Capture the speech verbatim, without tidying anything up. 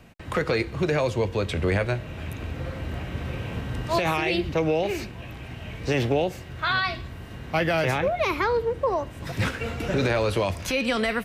Quickly, who the hell is Wolf Blitzer? Do we have that? Say hi to Wolf. His name's Wolf. Hi. Hi, guys. Hi. Who the hell is Wolf? Who the hell is Wolf? Kid, you'll never